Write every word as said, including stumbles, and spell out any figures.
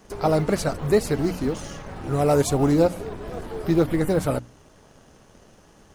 a la empresa de servicios, no a la de seguridad. Pido explicaciones a la